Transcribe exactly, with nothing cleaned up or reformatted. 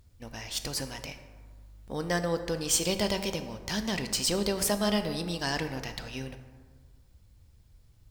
のが人妻で、女の夫に知れただけでも単なる地上で収まらぬ意味があるのだというの。